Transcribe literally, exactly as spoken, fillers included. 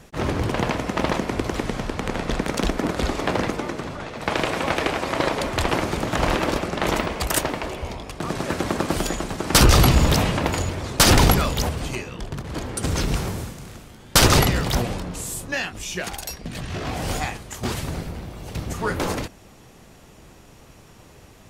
Snapshot. Hat trick. Triple.